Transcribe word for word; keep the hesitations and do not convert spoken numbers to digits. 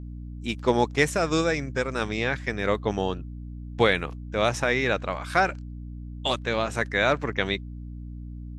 Y como que esa duda interna mía generó como un, bueno, ¿te vas a ir a trabajar o te vas a quedar? Porque a mí